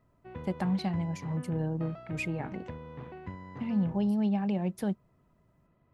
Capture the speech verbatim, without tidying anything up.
在当下那个时候觉得就不是压力的，但是你会因为压力而做